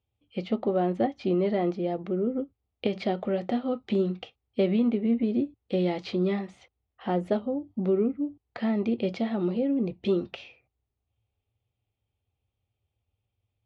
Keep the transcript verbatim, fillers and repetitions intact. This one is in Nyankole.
Eky'okubanza kiine erangi ya bururu, ekyakurataho pinki, ebindi bibiri eya kinyaatsi hazaho bururu kandi eky'aha muheru ni pinki.